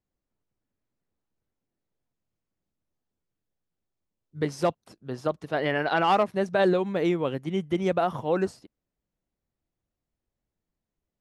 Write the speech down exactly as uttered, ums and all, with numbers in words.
بالظبط بالظبط. ف يعني انا أنا اعرف ناس بقى اللي هم ايه واخدين الدنيا بقى خالص.